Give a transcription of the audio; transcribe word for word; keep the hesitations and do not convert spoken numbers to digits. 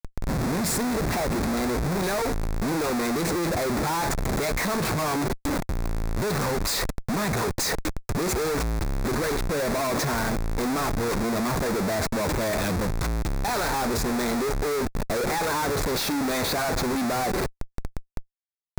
You see the package, man. If you know, you know, man. This is a box that comes from the GOAT, my GOAT. This is the greatest player of all time, in my book, you know, my favorite basketball player ever. Allen Iverson, man. This is a Allen Iverson shoe, man. Shout out to Reebok.